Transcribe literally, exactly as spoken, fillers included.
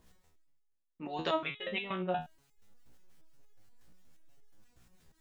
वो तो हमेशा से ही उनका